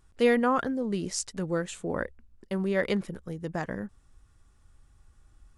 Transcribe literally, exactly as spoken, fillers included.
They are not in the least the worse for it, and we are infinitely the better.